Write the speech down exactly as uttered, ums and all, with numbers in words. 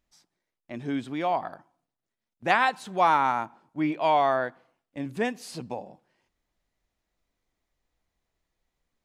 and whose we are. That's why we are invincible.